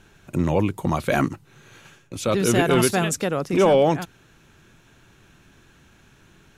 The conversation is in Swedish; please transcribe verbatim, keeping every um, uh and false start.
noll komma fem. Så du att säger över, de svenska då till exempel? Ja.